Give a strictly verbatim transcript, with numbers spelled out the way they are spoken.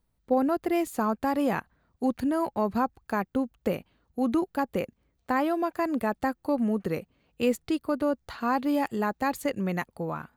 ᱯᱚᱱᱚᱛ ᱨᱮ ᱥᱟᱣᱛᱟ ᱨᱮᱭᱟᱜ ᱩᱛᱷᱱᱟᱹᱣ ᱚᱵᱷᱟᱵᱽ ᱠᱟᱹᱴᱩᱵ ᱛᱮ ᱩᱫᱩᱜ ᱠᱟᱛᱮᱫ ᱛᱟᱭᱚᱢ ᱟᱠᱟᱱ ᱜᱟᱛᱟᱠ ᱠᱚ ᱢᱩᱫᱽᱨᱮ ᱮᱥᱹᱴᱤ ᱠᱚᱫᱚ ᱛᱷᱟᱨ ᱨᱮᱭᱟᱜ ᱞᱟᱛᱟᱨ ᱥᱮᱫ ᱢᱮᱱᱟᱜ ᱠᱚᱣᱟ ᱾